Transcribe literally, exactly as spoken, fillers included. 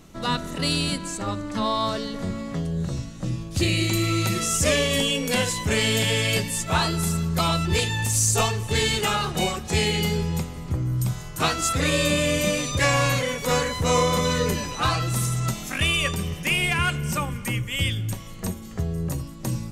Fredsavtal till Singers fredsvals gav Nixon fyra år till. Han skriker för full hals. Fred, det är allt som vi vill.